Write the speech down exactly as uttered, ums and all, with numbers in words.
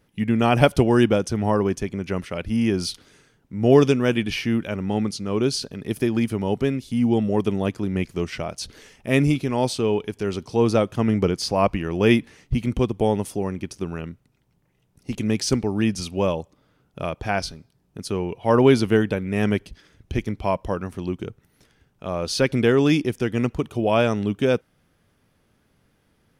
You do not have to worry about Tim Hardaway taking a jump shot. He is more than ready to shoot at a moment's notice, and if they leave him open, he will more than likely make those shots. And he can also, if there's a closeout coming but it's sloppy or late, he can put the ball on the floor and get to the rim. He can make simple reads as well, uh, passing. And so Hardaway is a very dynamic pick-and-pop partner for Luka. Uh, secondarily, if they're going to put Kawhi on Luka,